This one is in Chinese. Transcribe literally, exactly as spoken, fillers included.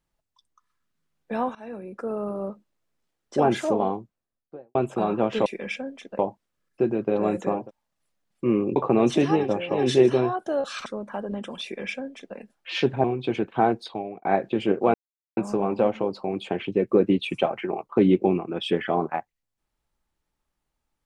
然后还有一个教万磁授，王，对，万磁王啊，对，教授，学生之类的。对对对，万对对，磁王，嗯，我可能最其他的教授是这段他的，说他的那种学生之类的。是他，就是他从哎，就是万磁王教授哦从全世界各地去找这种特异功能的学生来